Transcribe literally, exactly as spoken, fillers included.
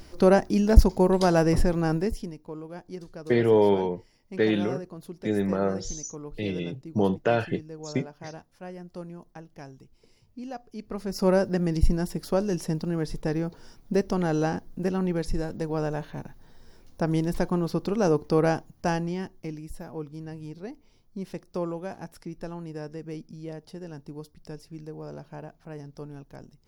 Doctora Hilda Socorro Valadez Hernández, ginecóloga y educadora Pero sexual, Taylor de consulta tiene más de ginecología eh, del antiguo montaje de Guadalajara, ¿sí? Fray Antonio Alcalde, y, la, y profesora de medicina sexual del Centro Universitario de Tonalá de la Universidad de Guadalajara. También está con nosotros la doctora Tania Elisa Holguín Aguirre, infectóloga adscrita a la unidad de V I H del antiguo Hospital Civil de Guadalajara, Fray Antonio Alcalde.